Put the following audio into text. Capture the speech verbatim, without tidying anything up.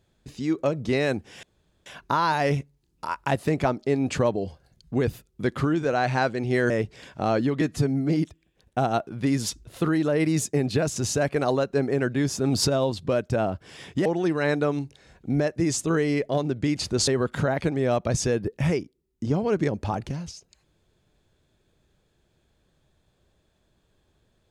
with you again. I I think I'm in trouble with the crew that I have in here. Uh, you'll get to meet uh, these three ladies in just a second. I'll let them introduce themselves, but uh, yeah, totally random. Met these three on the beach. This they were cracking me up. I said, "Hey, y'all want to be on podcast?"